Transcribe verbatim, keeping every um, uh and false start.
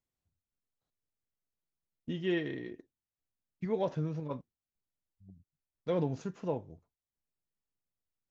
이게 이거가 되는 순간 내가 너무 슬프다고.